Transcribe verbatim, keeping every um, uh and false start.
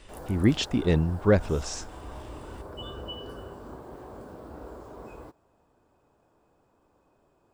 He reached the inn breathless.